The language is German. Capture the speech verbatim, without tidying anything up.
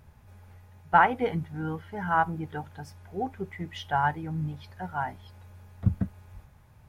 Beide Entwürfe haben jedoch das Prototyp-Stadium nicht erreicht.